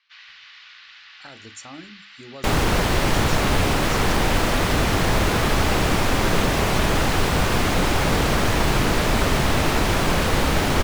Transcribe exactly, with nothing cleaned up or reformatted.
At the time, he was